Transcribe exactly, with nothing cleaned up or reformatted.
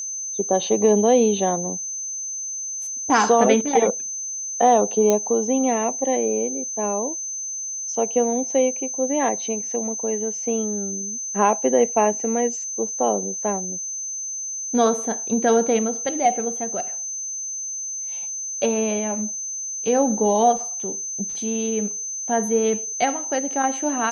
que tá chegando aí já, né? Tá, tá Só bem que eu, perto. é, eu queria cozinhar pra ele e tal, só que eu não sei o que cozinhar. Tinha que ser uma coisa assim, rápida e fácil, mas gostosa, sabe? Nossa, então eu tenho uma super ideia pra você agora. É, eu gosto de fazer. É uma coisa que eu acho